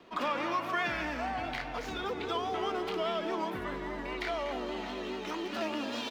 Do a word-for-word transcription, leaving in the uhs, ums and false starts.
Call you a friend. I said I don't wanna call you a friend. No, got me thinking.